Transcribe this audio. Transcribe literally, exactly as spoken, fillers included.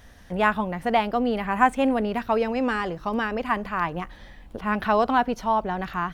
สัญญาของนักแสดงก็มีนะคะถ้าเช่นวันนี้ถ้าเขายังไม่มาหรือเขามาไม่ทันถ่ายเนี่ยทางเขาก็ต้องรับผิดชอบแล้วนะคะ